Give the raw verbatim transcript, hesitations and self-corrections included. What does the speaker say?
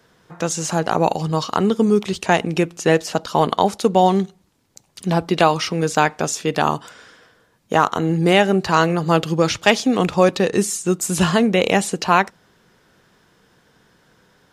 dass es halt aber auch noch andere Möglichkeiten gibt, Selbstvertrauen aufzubauen. Und habt ihr da auch schon gesagt, dass wir da ja an mehreren Tagen nochmal drüber sprechen. Und heute ist sozusagen der erste Tag.